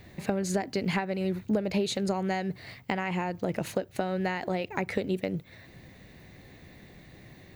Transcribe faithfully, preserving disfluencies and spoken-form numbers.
phones that didn't have any limitations on them, and I had like a flip phone that like I couldn't even